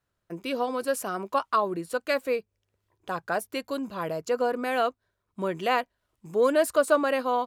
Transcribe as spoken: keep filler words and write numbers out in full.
शांती हो म्हजो सामको आवडीचो कॅफे, ताकाच तेंकून भाड्याचें घर मेळप म्हणल्यार बोनस कसो मरे हो!